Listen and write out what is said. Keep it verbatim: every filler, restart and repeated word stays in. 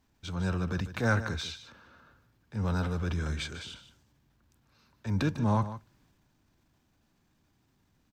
is wanneer hulle by die kerk is en wanneer hulle by die huis is. En dit maak